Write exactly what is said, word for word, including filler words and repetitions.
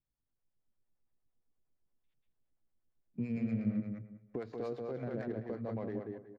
Mm, pues todos pueden elegir cuándo morir.